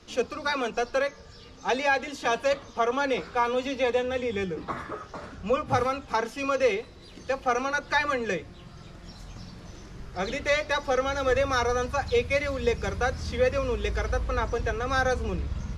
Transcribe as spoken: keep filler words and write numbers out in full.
शत्रू काय म्हणतात तर एक अली आदिल शाहचं एक फरमान आहे कान्होजी जैद्यांना लिहिलेलं. मूळ फरमान फारसीमध्ये. त्या फरमानात काय म्हणलंय अगदी ते त्या फरमानामध्ये महाराजांचा एकेरी उल्लेख करतात, शिव्या देऊन उल्लेख करतात, पण आपण त्यांना महाराज म्हणू.